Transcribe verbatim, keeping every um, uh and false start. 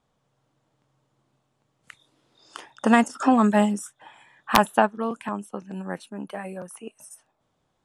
The Knights of Columbus has several councils in the Richmond Diocese.